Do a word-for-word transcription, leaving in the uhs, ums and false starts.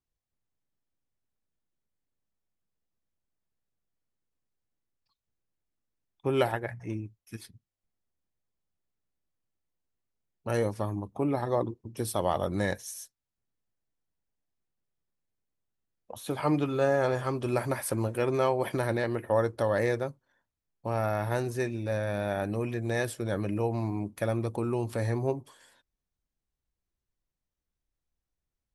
كل حاجة هتيجي. ايوه فاهمك، كل حاجة بتصعب على الناس. بس الحمد لله يعني، الحمد لله احنا احسن من غيرنا، واحنا هنعمل حوار التوعية ده، وهنزل آه، نقول للناس ونعمل لهم الكلام ده كله ونفهمهم.